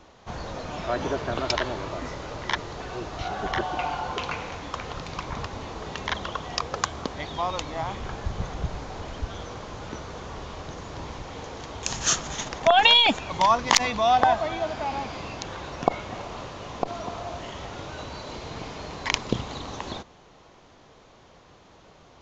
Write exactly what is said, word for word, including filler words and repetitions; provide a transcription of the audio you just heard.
Pak kita sekarang katanya apa Pak? एक ball हो गया पानी बॉल की सही बॉल है सही बता रहा हूं